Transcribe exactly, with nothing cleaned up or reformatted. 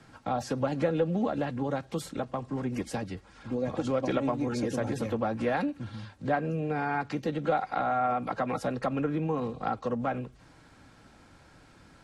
Uh, sebahagian lembu adalah dua ratus lapan puluh ringgit saja. dua ratus lapan puluh ringgit saja satu bahagian. Uh-huh. Dan uh, kita juga uh, akan melaksanakan menerima uh, korban